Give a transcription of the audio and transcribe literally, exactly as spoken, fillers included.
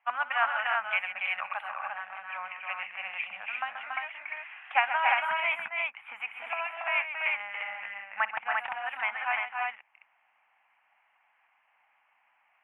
Bana biraz daha gelinmekle o kadar önemli bir rol verildiğini düşünüyorum ben çünkü kendi ailesine fiziksel olarak ve e, manipülasyonları mental mental